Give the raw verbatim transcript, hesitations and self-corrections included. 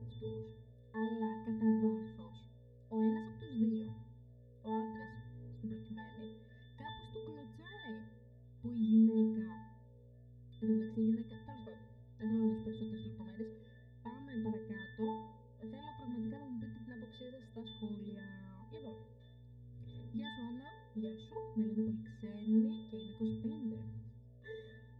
αυτούς, αλλά κατά βάθος ο ένας από τους δύο, ο άντρας στην προκειμένη, κάπως του κλωτσάει που η γυναίκα, εν τω μεταξύ η γυναίκα, τέλος πάντων, δεν θέλω να δώσω περισσότερες λεπτομέρειες, πάμε παρακάτω, θέλω πραγματικά να μου πείτε την άποψή σας στα σχόλια. Λοιπόν, γεια σου Άννα, γεια σου, με λένε πολύ ξένη και είμαι είκοσι πέντε.